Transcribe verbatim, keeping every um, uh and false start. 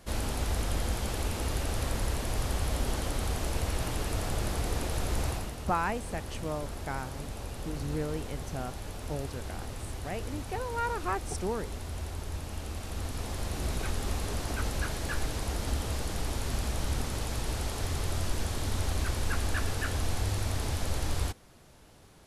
bisexual guy who's really into older guys, right? And he's got a lot of hot stories.